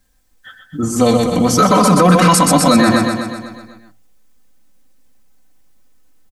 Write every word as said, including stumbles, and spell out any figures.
بالظبط، بس خلاص الدوري اتحسم اصلا يعني.